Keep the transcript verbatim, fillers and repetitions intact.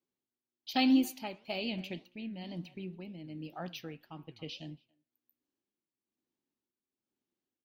Chinese Taipei entered three men and three women in the archery competition.